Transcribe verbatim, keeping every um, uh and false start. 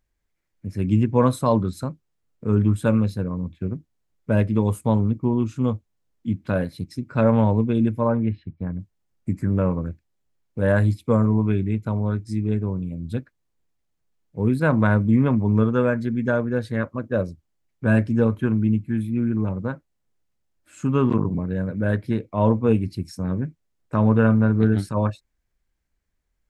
Mesela gidip ona saldırsan, öldürsen mesela anlatıyorum. Belki de Osmanlı'nın kuruluşunu iptal edeceksin. Karamanlı Beyliği falan geçecek yani hükümdar olarak. Veya hiçbir Anadolu Beyliği tam olarak zirveye de oynayamayacak. O yüzden ben bilmiyorum, bunları da bence bir daha bir daha şey yapmak lazım. Belki de atıyorum bin iki yüzlü yıllarda şu da durum var yani, belki Avrupa'ya gideceksin abi. Tam o dönemler Hı böyle hı. savaş